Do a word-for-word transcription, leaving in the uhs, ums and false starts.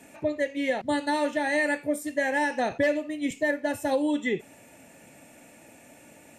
pandemia, Manaus já era considerada pelo Ministério da Saúde